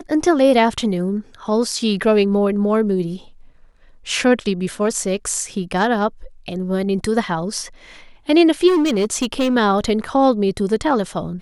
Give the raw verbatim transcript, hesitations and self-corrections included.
Until late afternoon, Halsey growing more and more moody. Shortly before six, he got up and went into the house, and in a few minutes he came out and called me to the telephone.